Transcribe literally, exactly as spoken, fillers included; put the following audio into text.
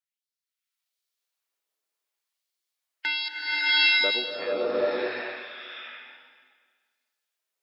Level ten.